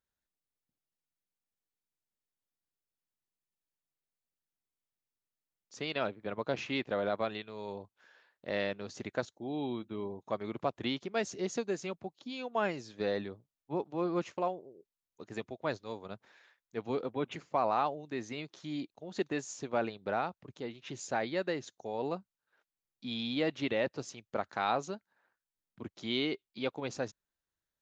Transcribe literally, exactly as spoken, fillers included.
Sim, não, eu vivi no Abacaxi, trabalhava ali no, é, no Siri Cascudo, com o amigo do Patrick, mas esse é o desenho um pouquinho mais velho. Vou, vou, vou te falar um, quer dizer, um pouco mais novo, né? Eu vou, eu vou te falar um desenho que com certeza você vai lembrar, porque a gente saía da escola e ia direto assim para casa, porque ia começar.